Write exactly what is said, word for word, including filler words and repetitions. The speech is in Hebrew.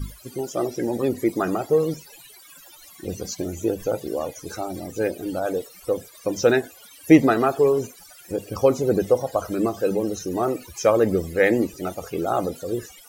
סיפור שאנשים אומרים fit my matters, איזה אשכנזי יצאתי, וואו, סליחה, זה אין בעיה, טוב, לא משנה, fit my macros, וככל שזה בתוך הפחמימה, חלבון ושומן, אפשר לגוון מבחינת אכילה, אבל צריך